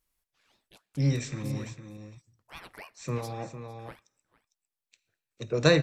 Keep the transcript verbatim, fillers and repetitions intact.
いいですね。その、えっと、ダイ